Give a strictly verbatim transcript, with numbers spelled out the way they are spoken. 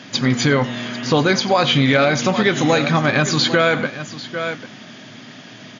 To me too. So thanks for watching, you guys. Don't forget to like, comment, and subscribe. And subscribe.